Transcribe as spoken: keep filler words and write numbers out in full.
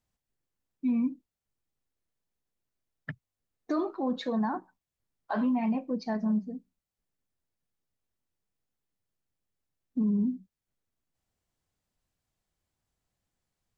हम्म। तुम पूछो ना। अभी मैंने पूछा तुमसे। हम्म।